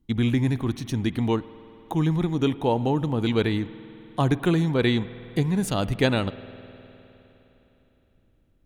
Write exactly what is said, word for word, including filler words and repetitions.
ഈ ബിൽഡിങ്ങിനെക്കുറിച്ച് ചിന്തിക്കുമ്പോൾ കുളിമുറി മുതൽ കോമ്പൗണ്ട് മതിൽ വരെയും അടുക്കളയും വരെയും എങ്ങനെ സാധിക്കാനാണ്?